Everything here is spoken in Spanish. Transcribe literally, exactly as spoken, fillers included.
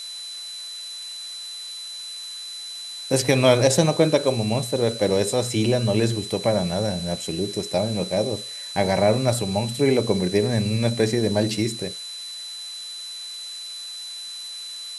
Es que no, eso no cuenta como Monsterverse, pero eso a Sila no les gustó para nada, en absoluto, estaban enojados. Agarraron a su monstruo y lo convirtieron en una especie de mal chiste.